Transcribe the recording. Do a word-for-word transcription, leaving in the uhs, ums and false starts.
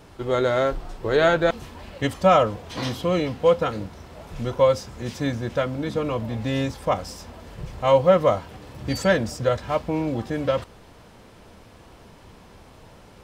Iftar is so important because it is the termination of the day's fast. However, events that happen within that